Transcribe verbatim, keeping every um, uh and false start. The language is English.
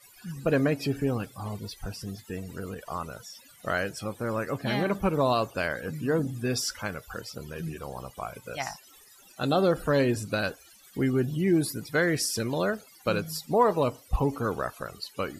but it makes you feel like, oh, this person's being really honest, right? So if they're like, okay, yeah. I'm going to put it all out there. If you're this kind of person, maybe you don't want to buy this. Yeah. Another phrase that we would use that's very similar, but it's more of a poker reference, but